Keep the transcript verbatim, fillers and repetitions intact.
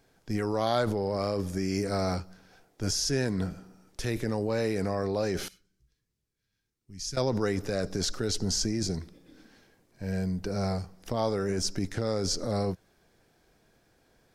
the arrival of the uh, the sin taken away in our life. We celebrate that this Christmas season. And uh, Father, it's because of